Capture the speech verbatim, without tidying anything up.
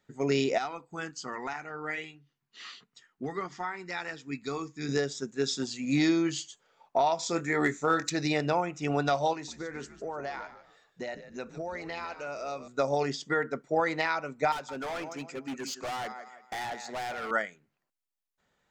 eloquence or latter rain. We're going to find out as we go through this that this is used also to refer to the anointing when the Holy Spirit is poured out. That the pouring out of the Holy Spirit, the pouring out of God's anointing could be described as latter rain.